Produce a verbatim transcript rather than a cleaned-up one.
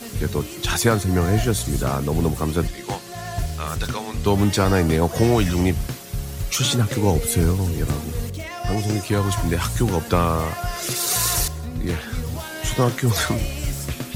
이렇게 또 자세한 설명을 해주셨습니다. 너무너무 감사드리고 아, 안타까운 또 문자 하나 있네요. 공오일육 님 출신 학교가 없어요. 라고 방송에 기여하고 싶은데 학교가 없다. 예, 초등학교는